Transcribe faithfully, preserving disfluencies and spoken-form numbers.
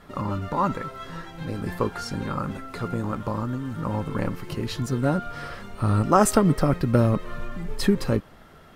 on bonding, mainly focusing on covalent bonding and all the ramifications of that. Uh, last time we talked about two types